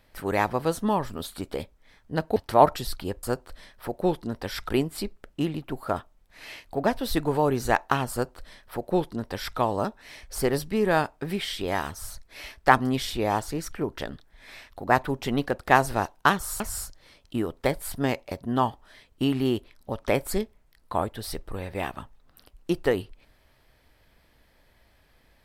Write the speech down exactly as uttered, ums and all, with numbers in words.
творява възможностите, на творческия съд в окултната принцип или духа. Когато се говори за азът в окултната школа, се разбира висшия аз. Там нисшия аз е изключен. Когато ученикът казва аз и отец сме едно, или отец е, който се проявява. И тъй.